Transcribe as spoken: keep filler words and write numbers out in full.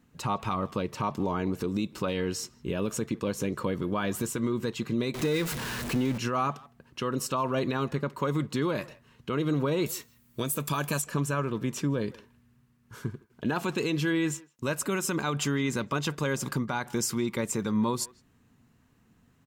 top power play, top line with elite players. Yeah, it looks like people are saying Koivu. Why? Is this a move that you can make, Dave? Can you drop Jordan Staal right now and pick up Koivu? Do it. Don't even wait. Once the podcast comes out, it'll be too late. Enough with the injuries. Let's go to some outjuries. A bunch of players have come back this week. I'd say the most